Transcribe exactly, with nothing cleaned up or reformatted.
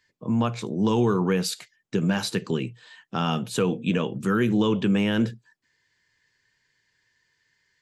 much lower risk domestically. Um, so, you know, very low demand.